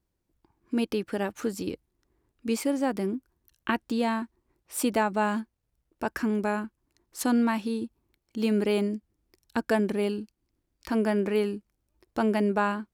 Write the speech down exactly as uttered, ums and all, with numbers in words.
मेइतेइफोरा फुजियो, बिसोर जादों आटिया, सिदाबा, पाखांबा, सनमाही, लिमरेन, अकनरेल, थंगनरेल, पंगनबा।